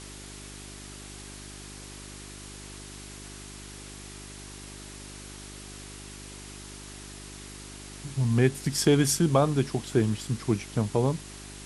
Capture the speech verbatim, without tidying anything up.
Bu Matrix serisi ben de çok sevmiştim çocukken falan.